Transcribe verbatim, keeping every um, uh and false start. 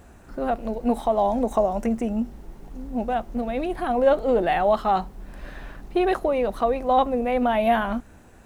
คือแบบหนูหนูขอร้องหนูขอร้องจริงๆหนูแบบหนูไม่มีทางเลือกอื่นแล้วอะค่ะพี่ไปคุยกับเขาอีกรอบนึงได้ไหมอะ